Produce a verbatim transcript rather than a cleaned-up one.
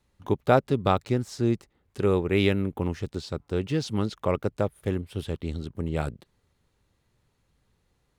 گپتا تہٕ باقین سۭتۍ ترٛٲو رے یَن کنۄہ شیتھ ستتأجی ہَس منٛز کولکتہ فلم سوسائٹی ہٕنٛز بُنیاد۔